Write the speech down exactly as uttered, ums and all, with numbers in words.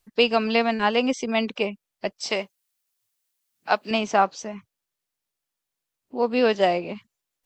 पे गमले बना लेंगे सीमेंट के अच्छे, अपने हिसाब से। वो भी हो जाएंगे।